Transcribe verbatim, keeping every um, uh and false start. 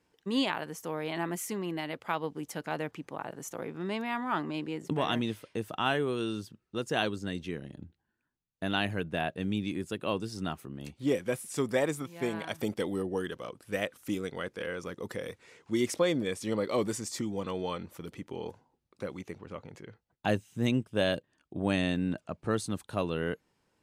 me out of the story, and I'm assuming that it probably took other people out of the story, but maybe I'm wrong. Maybe it's better. Well, I mean, if if I was, let's say I was Nigerian, and I heard that immediately, it's like, oh, this is not for me. Yeah, that's so that is the yeah. thing I think that we're worried about. That feeling right there is like, okay, we explain this, and you're like, oh, this is two one oh one for the people that we think we're talking to. I think that when a person of color